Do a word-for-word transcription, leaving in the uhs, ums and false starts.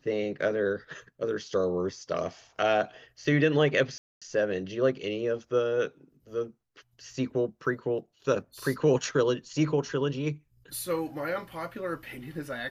think other other Star Wars stuff. Uh, so you didn't like Episode Seven? Do you like any of the the sequel, prequel, the prequel trilogy, sequel trilogy? So my unpopular opinion is I